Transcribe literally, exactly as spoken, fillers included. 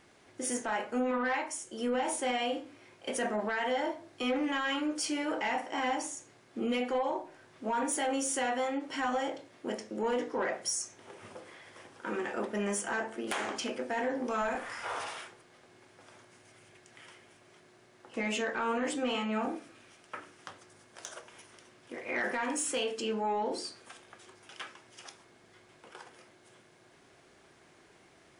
This is by Umarex U S A. It's a Beretta M ninety-two F S nickel one seventy-seven pellet with wood grips. I'm going to open this up for you to take a better look. Here's your owner's manual, your air gun safety rules,